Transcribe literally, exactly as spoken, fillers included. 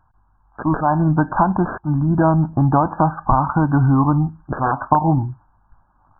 Zu seinen bekanntesten Liedern in deutscher Sprache gehören "Sag warum".